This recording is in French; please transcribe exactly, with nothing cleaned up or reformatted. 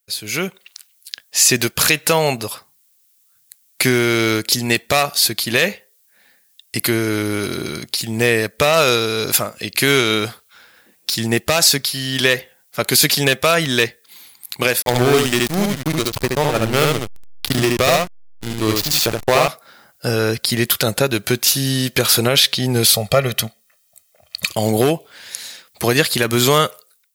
ce jeu, c'est de prétendre que qu'il n'est pas ce qu'il est et que qu'il n'est pas, enfin, euh, et que euh, qu'il n'est pas ce qu'il est, enfin que ce qu'il n'est pas, il l'est. Bref, en gros, il est tout, du coup, il doit se prétendre à lui-même qu'il l'est pas. Il doit aussi se faire croire euh, qu'il est tout un tas de petits personnages qui ne sont pas le tout. En gros, on pourrait dire qu'il a besoin